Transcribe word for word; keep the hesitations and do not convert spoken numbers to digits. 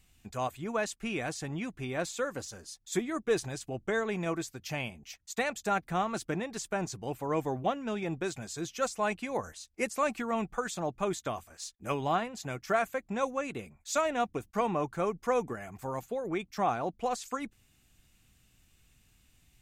off U S P S and U P S services, so your business will barely notice the change. Stamps dot com has been indispensable for over one million businesses just like yours. It's like your own personal post office. No lines, no traffic, no waiting. Sign up with promo code PROGRAM for a four-week trial plus free...